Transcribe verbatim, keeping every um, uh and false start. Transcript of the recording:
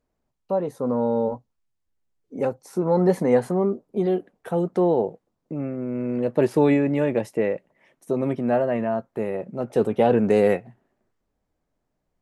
ぱりその、安物ですね。安物入れ買うと、うーん、やっぱりそういう匂いがして、ちょっと飲む気にならないなってなっちゃう時あるんで、